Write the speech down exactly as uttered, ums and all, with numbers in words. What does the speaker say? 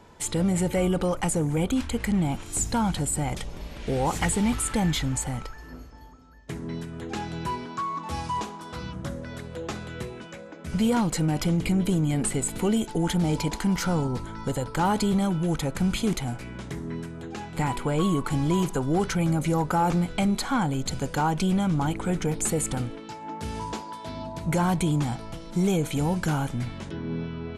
The system is available as a ready-to-connect starter set or as an extension set. The ultimate in convenience is fully automated control with a Gardena water computer. That way you can leave the watering of your garden entirely to the Gardena micro-drip system. Gardena, live your garden.